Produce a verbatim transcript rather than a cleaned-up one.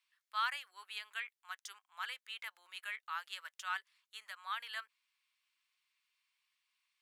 பாறை ஓவியங்கள் மற்றும் மலை பீடபூமிகள் ஆகியவற்றால் இந்த மாநிலம்